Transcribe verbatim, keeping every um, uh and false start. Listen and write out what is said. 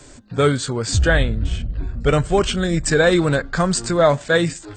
those who are strange. But unfortunately today, when it comes to our faith,